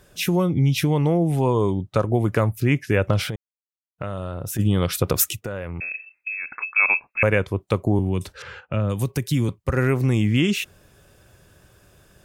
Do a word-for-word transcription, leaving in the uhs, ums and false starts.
Ничего, ничего нового, торговый конфликт и отношения э, Соединенных Штатов с Китаем говорят вот такую вот, э, вот такие вот прорывные вещи.